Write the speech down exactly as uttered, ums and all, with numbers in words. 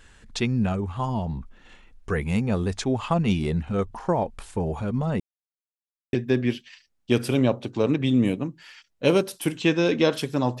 ting no harm, bringing a little honey in her crop for her mate. Bir yatırım yaptıklarını bilmiyordum. Evet, Türkiye'de gerçekten alt